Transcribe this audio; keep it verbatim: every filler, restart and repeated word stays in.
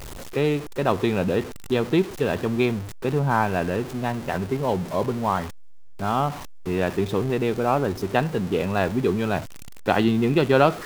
cái cái đầu tiên là để giao tiếp với lại trong game, cái thứ hai là để ngăn chặn tiếng ồn ở bên ngoài. Đó thì là tuyển thủ sẽ đeo cái đó là sẽ tránh tình trạng là ví dụ như là tại vì những trò chơi đó